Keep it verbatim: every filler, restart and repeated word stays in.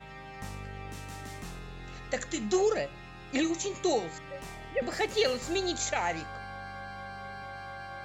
Так ты дура или очень толстая? Я бы хотела сменить шарик.